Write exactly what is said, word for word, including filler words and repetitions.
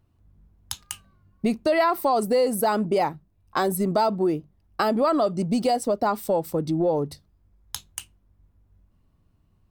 Victoria Falls dey Zambia and Zimbabwe and be one of the biggest waterfall for the world.